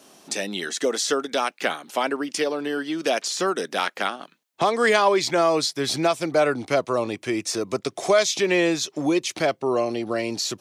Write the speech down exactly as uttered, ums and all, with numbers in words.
ten years. Go to Serta dot com. Find a retailer near you. That's Serta dot com. Hungry Howie's knows there's nothing better than pepperoni pizza, but the question is, which pepperoni reigns supreme?